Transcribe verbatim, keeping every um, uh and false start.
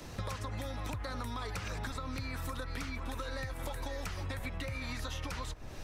I won't put down the mic, cause I'm here for the people that let fuck all. Every day is a struggle.